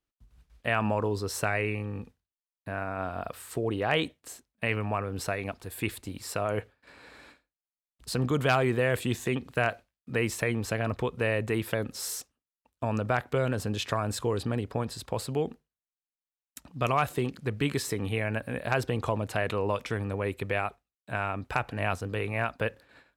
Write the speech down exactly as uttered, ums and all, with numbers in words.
our models are saying uh, forty-eight, even one of them saying up to fifty. So some good value there if you think that these teams are going to put their defense on the back burners and just try and score as many points as possible. But I think the biggest thing here, and it has been commentated a lot during the week about um, Pappenhausen being out, but